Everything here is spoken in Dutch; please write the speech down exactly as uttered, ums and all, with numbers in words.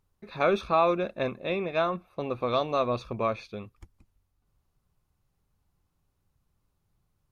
huisgehouden en één raam van de veranda was gebarsten.